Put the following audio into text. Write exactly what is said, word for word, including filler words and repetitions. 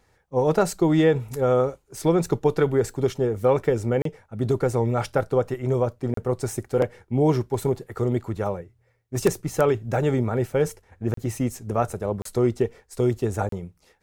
Otázkou je, Slovensko potrebuje skutočne veľké zmeny, aby dokázalo naštartovať tie inovatívne procesy, ktoré môžu posunúť ekonomiku ďalej. Vy ste spísali daňový manifest dvetisícdvadsať, alebo stojíte, stojíte za ním.